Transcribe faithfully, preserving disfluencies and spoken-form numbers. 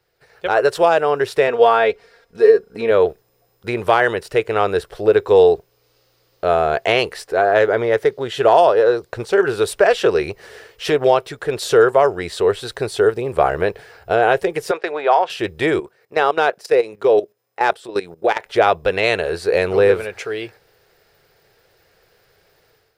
Yep. Uh, that's why I don't understand why the you know the environment's taken on this political uh, angst. I, I mean, I think we should all, uh, conservatives especially, should want to conserve our resources, conserve the environment. Uh, I think it's something we all should do. Now, I'm not saying go absolutely whack job bananas and live, live in a tree.